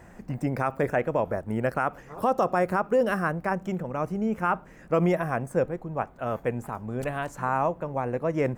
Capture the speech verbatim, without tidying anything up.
จริงๆครับใครๆก็บอกแบบนี้นะครับข้อต่อไปครับเรื่องอาหารการกินของเราที่นี่ครับเรามีอาหารเสิร์ฟให้คุณหวัดเอ่อเป็นสามมื้อนะฮะเช้ากลางวันแล้วก็เย็น